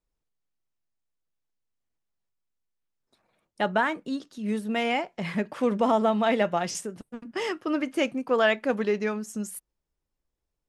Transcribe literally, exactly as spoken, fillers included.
Ya ben ilk yüzmeye kurbağalamayla başladım. Bunu bir teknik olarak kabul ediyor musunuz?